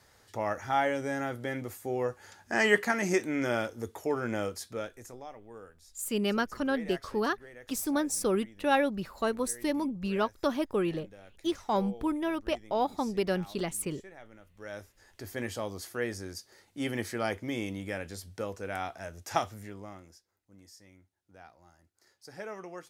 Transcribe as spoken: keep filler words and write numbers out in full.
part higher than I've been before. Eh, you're kind of hitting the, the quarter notes, but it's a lot of words. চিনেমাখনত দেখুওৱা কিছুমান চৰিত্ৰ আৰু বিষয়বস্তুৱে মোক বিৰক্তহে কৰিলে। ই সম্পূৰ্ণৰূপে অসংবেদনশীল আছিল। To finish all those phrases, even if you're like me and you got to just belt it out at the top of your lungs when you sing that line. So head over to works